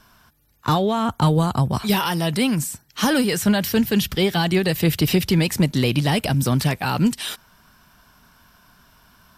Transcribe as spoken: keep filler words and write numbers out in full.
Aua, aua, aua. Ja, allerdings. Hallo, hier ist hundertfünf in Spreeradio, der fünfzig fünfzig Mix mit Ladylike am Sonntagabend.